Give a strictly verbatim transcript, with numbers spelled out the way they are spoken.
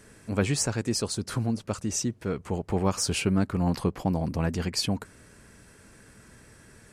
On va juste s'arrêter sur ce tout le monde participe pour, pour voir ce chemin que l'on entreprend dans, dans la direction que